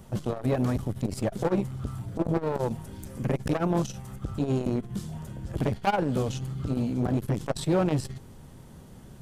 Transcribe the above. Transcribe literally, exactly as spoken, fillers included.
pues todavía no hay justicia. Hoy hubo reclamos y respaldos y manifestaciones